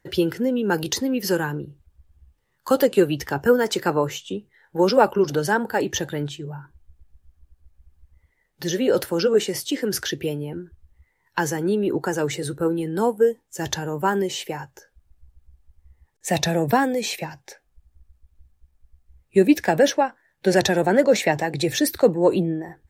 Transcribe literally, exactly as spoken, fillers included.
pięknymi, magicznymi wzorami. Kotek Jowitka, pełna ciekawości, włożyła klucz do zamka i przekręciła. Drzwi otworzyły się z cichym skrzypieniem, a za nimi ukazał się zupełnie nowy, zaczarowany świat. Zaczarowany świat. Jowitka weszła do zaczarowanego świata, gdzie wszystko było inne.